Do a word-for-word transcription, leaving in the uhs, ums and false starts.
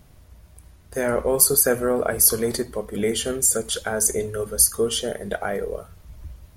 There are also several isolated populations such as in Nova Scotia and Iowa.